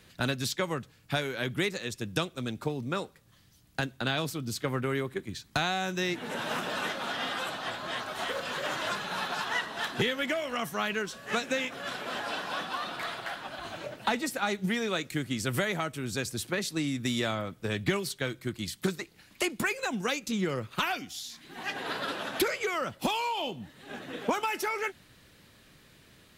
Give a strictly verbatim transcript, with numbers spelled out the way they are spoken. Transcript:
And I discovered how, how great it is to dunk them in cold milk. And, and I also discovered Oreo cookies. And they... Here we go, Rough Riders. But they... I just, I really like cookies. They're very hard to resist, especially the, uh, the Girl Scout cookies, because they, they bring them right to your house. To your home. Where are my children?